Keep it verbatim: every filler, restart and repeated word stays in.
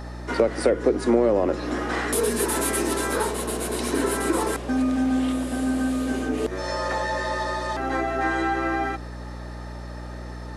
So I can start putting some oil on it.